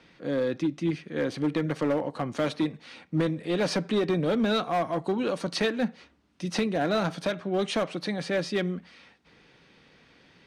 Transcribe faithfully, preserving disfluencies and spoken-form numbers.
Øh, de, de er selvfølgelig dem, der får lov at komme først ind. Men ellers så bliver det noget med at, at gå ud og fortælle de ting, jeg allerede har fortalt på workshops, og ting og sager, og sige, jamen,